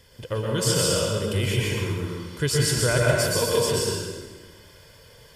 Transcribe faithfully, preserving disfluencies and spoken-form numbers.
Arista Litigation Group. Chris's practice focuses